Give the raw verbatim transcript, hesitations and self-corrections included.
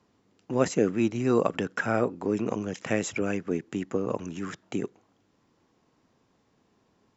watch a video of the car going on a test drive with people on YouTube